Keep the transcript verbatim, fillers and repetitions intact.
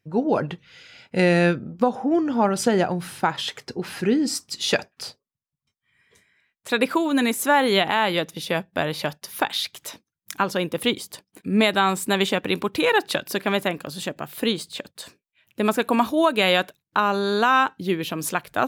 gård. Eh, vad hon har att säga om färskt och fryst kött. Traditionen i Sverige är ju att vi köper kött färskt. Alltså inte fryst. Medan när vi köper importerat kött så kan vi tänka oss att köpa fryst kött. Det man ska komma ihåg är ju att alla djur som slaktas